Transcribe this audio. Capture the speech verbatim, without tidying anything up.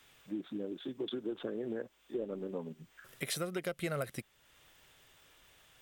δύο χιλιάδες είκοσι δεν θα είναι οι αναμενόμενοι. Εξετάζονται κάποιοι εναλλακτικοί